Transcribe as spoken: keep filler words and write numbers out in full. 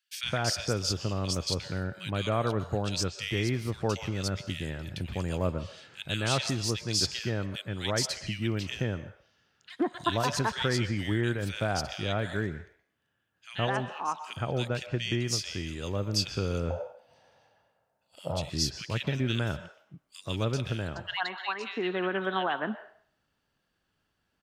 Fact, says this anonymous listener, my daughter was born just days before T M S began in twenty eleven, and now she's listening to Skim and writes to you and Kim. Life is crazy, weird, and fast. Yeah, I agree. How old, awesome. how old that kid be? Let's see, eleven to... Oh, jeez. Well, I can't do the math. eleven to now. twenty twenty-two, they would have been eleven.